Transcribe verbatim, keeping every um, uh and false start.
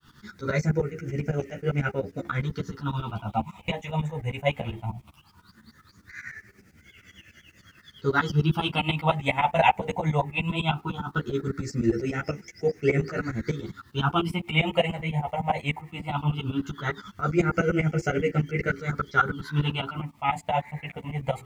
तो गाइस यहाँ पे ओटीपी वेरीफाई होता है, फिर मैं यहाँ पे आपको आईडी कैसे करना होगा बताता हूँ। क्या चाहिए मैं इसको वेरीफाई कर लेता हूँ। तो गाइस वेरीफाई करने के बाद यहाँ पर आपको देखो लॉगिन में आपको यहाँ पर एक रुपीस मिले, तो यहाँ पर को क्लेम करना है, ठीक है। तो यहाँ पर जिसे क्लेम करेंगे तो यहाँ पर हमारा एक रुपीस यहाँ पर मुझे मिल चुका है। अब यहाँ पर अगर मैं यहाँ पर सर्वे कंप्लीट करता हूँ यहाँ पर चार रुपीस मिलेगी। अगर मैं पाँच टास्क कंप्लीट करता हूँ मुझे दस